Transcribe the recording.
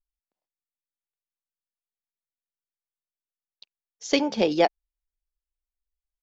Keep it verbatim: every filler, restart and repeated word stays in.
星期日